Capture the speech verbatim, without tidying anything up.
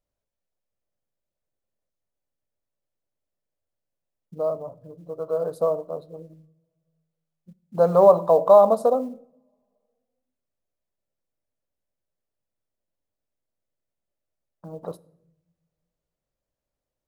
لا لا، ده ده, ده إثارة أصلا. ده اللي هو القوقعة مثلا. يعني تص-